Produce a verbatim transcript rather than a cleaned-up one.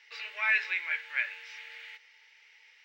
Listen wisely, my friends.